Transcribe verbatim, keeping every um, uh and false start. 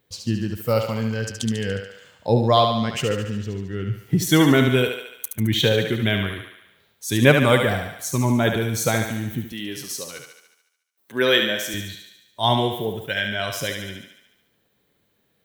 You'd be the first one in there to give me a old rub and make sure everything's all good. He still remembered it, and we shared a good memory. So you never know, Gab. Someone may do the same for you in fifty years or so. Brilliant message. I'm all for the fan mail segment.